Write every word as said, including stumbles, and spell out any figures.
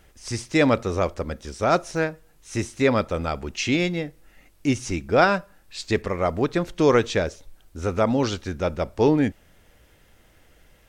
Системата за автоматизация, системата на обучение. И сега ще проработим вторую часть, за да можете да дополнить